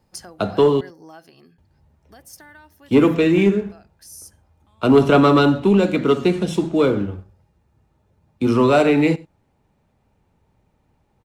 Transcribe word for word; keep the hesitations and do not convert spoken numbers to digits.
a todos. Quiero pedir a nuestra Mamantula que proteja a su pueblo y rogar en este